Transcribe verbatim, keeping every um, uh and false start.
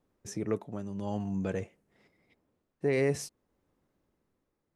decirlo como en un hombre. Es